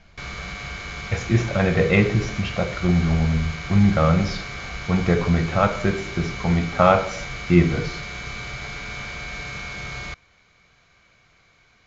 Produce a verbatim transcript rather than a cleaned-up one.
Es ist eine der ältesten Stadtgründungen Ungarns und der Komitatssitz des Komitats Heves.